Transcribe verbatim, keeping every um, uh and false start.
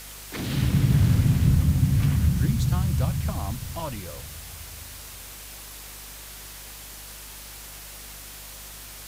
Dreamstime dot com audio.